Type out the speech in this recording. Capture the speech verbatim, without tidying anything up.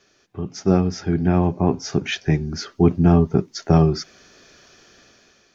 But those who know about such things would know that those